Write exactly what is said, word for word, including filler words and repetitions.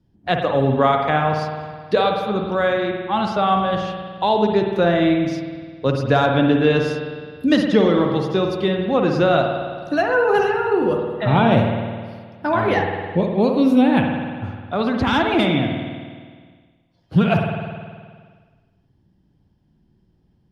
at the Old Rock House. Dogs for the Brave, Honest Amish, all the good things. Let's dive into this. Miss Joey Rumpelstiltskin, what is up? Hello, hello. Hi. How are ya? What, what was that? That was her tiny hand.